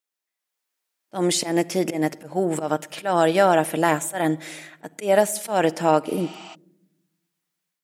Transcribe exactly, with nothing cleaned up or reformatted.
De känner tydligen ett behov av att klargöra för läsaren att deras företag inte